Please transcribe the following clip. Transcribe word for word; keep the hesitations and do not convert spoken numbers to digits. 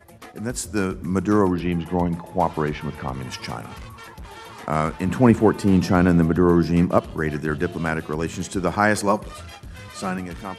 And that's the Maduro regime's growing cooperation with Communist China. Uh, in twenty fourteen, China and the Maduro regime upgraded their diplomatic relations to the highest levels, signing a comprehensive